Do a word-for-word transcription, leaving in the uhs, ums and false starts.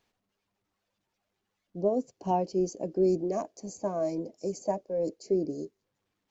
Both parties agreed not to sign a separate treaty.